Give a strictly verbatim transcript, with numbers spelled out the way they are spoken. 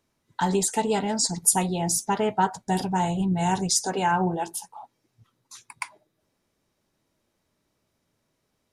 Aldizkariaren sortzaileez pare bat berba egin behar historia hau ulertzeko.